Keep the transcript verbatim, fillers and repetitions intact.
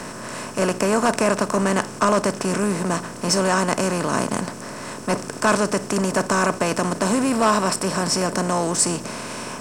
Eli joka kerta, kun me aloitettiin ryhmä, niin se oli aina erilainen. Me kartoitettiin niitä tarpeita, mutta hyvin vahvastihan sieltä nousi